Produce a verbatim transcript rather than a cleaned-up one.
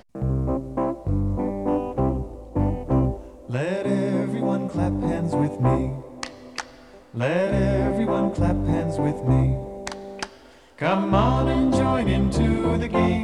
Let everyone clap hands with me. Let everyone clap hands with me. Come on and join into the game.